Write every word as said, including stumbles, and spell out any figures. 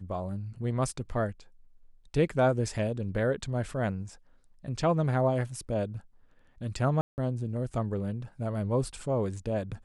Balin, we must depart. Take thou this head, and bear it to my friends, and tell them how I have sped, and tell my friends in Northumberland that my most foe is dead,